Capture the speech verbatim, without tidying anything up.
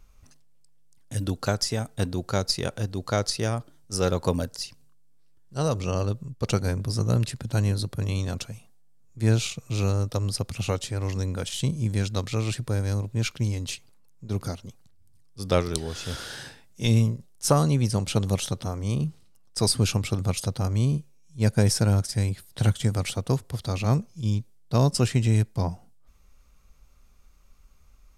Edukacja, edukacja, edukacja, zero komercji. No dobrze, ale poczekaj, bo zadałem ci pytanie zupełnie inaczej. Wiesz, że tam zapraszacie różnych gości i wiesz dobrze, że się pojawiają również klienci drukarni. Zdarzyło się. I co oni widzą przed warsztatami, co słyszą przed warsztatami, jaka jest reakcja ich w trakcie warsztatów, powtarzam, i to, co się dzieje po.